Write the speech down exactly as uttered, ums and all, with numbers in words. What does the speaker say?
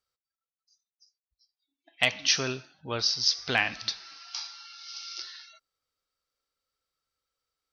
Actual versus planned.